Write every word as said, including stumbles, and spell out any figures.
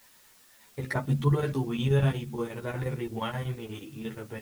el capítulo de tu vida y poder darle rewind y, y repetir